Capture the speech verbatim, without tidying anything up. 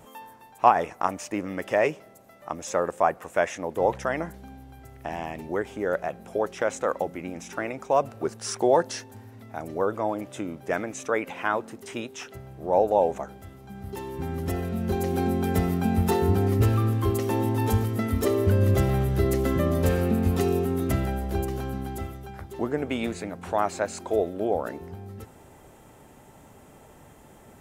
Hi, I'm Stephen McKay. I'm a certified professional dog trainer, and we're here at Portchester Obedience Training Club with Scorch, and we're going to demonstrate how to teach rollover. We're going to be using a process called luring.